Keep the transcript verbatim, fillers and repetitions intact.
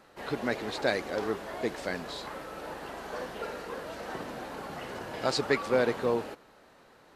Could make a mistake over a big fence. That's a big vertical.